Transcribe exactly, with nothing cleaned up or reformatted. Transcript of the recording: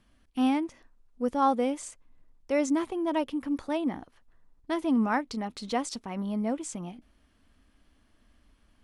And, with all this, there is nothing that I can complain of, nothing marked enough to justify me in noticing it.